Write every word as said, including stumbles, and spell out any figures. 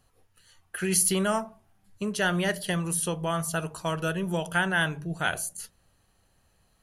کریستینا، این جمعیت که امروز صبح با آن سر و کار داریم واقعا انبوه است.